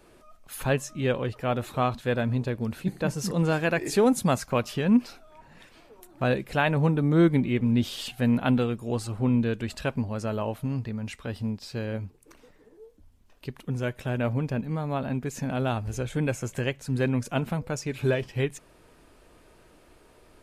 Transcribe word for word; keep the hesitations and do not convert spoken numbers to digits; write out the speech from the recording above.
Falls ihr euch gerade fragt, wer da im Hintergrund fiebt, das ist unser Redaktionsmaskottchen. Weil kleine Hunde mögen eben nicht, wenn andere große Hunde durch Treppenhäuser laufen. Dementsprechend äh, gibt unser kleiner Hund dann immer mal ein bisschen Alarm. Es ist ja schön, dass das direkt zum Sendungsanfang passiert. Vielleicht hält es